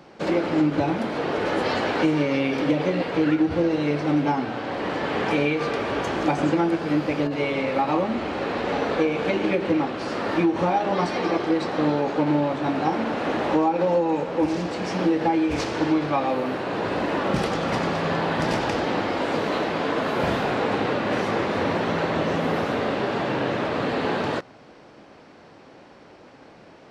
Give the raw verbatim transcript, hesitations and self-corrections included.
Quería preguntar, eh, ya que el dibujo de Slam Dunk es bastante más diferente que el de Vagabond, eh, ¿qué le divierte más? ¿Dibujar algo más caricaturesco como Slam Dunk o algo con muchísimo detalle como es Vagabond?